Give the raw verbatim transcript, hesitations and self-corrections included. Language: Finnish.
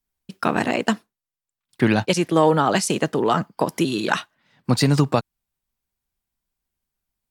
kavereita. Kyllä. Ja sitten lounaalle siitä tullaan kotiin. Ja... Mutta siinä tupaa